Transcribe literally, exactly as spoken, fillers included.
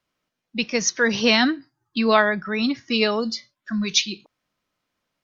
Because for him you are a green field from which he